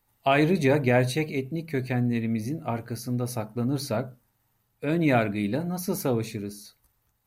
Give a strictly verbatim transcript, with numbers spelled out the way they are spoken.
Ayrıca gerçek etnik kökenlerimizin arkasında saklanırsak, ön yargıyla nasıl savaşırız?